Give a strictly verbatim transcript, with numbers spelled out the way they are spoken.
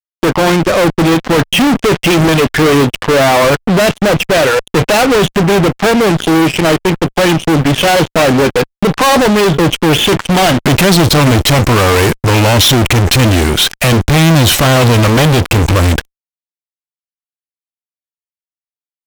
We're going to open it for two fifteen-minute periods per hour. That's much better. If that was to be the permanent solution, I think the plaintiffs would be satisfied with it. The problem is it's for six months. Because it's only temporary, the lawsuit continues, and Payne has filed an amended complaint